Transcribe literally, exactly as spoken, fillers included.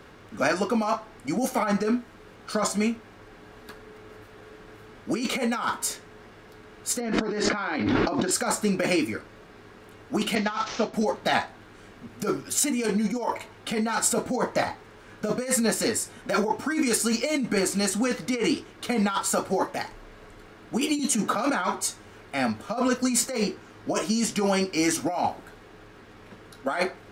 Go ahead and look them up. You will find them. Trust me. We cannot stand for this kind of disgusting behavior. We cannot support that. The city of New York cannot support that. The businesses that were previously in business with Diddy cannot support that. We need to come out and publicly state what he's doing is wrong. Right?